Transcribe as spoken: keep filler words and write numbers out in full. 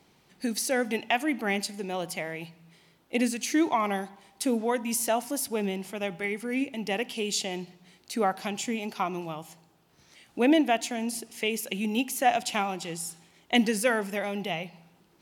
who've served in every branch of the military. It is a true honor to award these selfless women for their bravery and dedication to our country and Commonwealth. Women veterans face a unique set of challenges and deserve their own day.